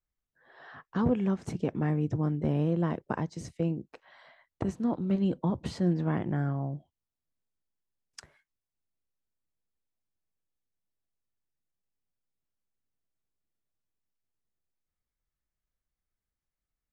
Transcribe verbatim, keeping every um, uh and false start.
I would love to get married one day, like, but I just think there's not many options right now.